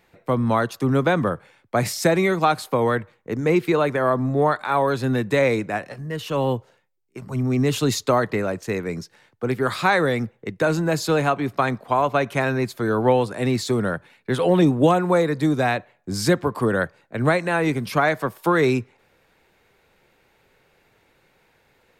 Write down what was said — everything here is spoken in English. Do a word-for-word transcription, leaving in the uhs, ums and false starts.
from March through November. By setting your clocks forward, it may feel like there are more hours in the day, that initial, when we initially start daylight savings. But if you're hiring, it doesn't necessarily help you find qualified candidates for your roles any sooner. There's only one way to do that, ZipRecruiter. And right now you can try it for free